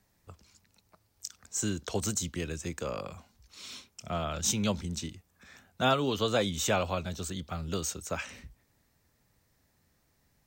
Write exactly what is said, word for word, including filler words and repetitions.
是投资级别的这个呃信用评级。那如果说在以下的话，那就是一般的垃圾债。